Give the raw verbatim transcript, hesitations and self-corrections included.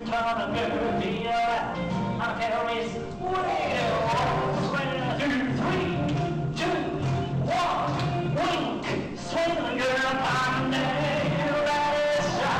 Turn a good deal. I'm a terrorist. Well, one, two, three, two, one, wink, swing the girl on there.